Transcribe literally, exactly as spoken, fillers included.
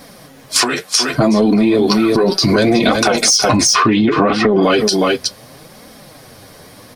and O'Neill brought many attacks on pre-Raphaelite light.